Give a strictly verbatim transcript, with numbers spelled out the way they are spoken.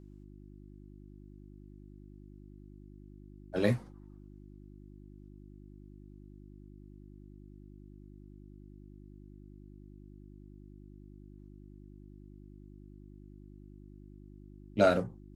¿Vale? Claro.